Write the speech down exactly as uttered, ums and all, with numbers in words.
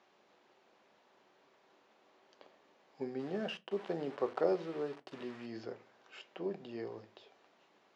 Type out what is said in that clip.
у меня что то не показывает телевизор что делать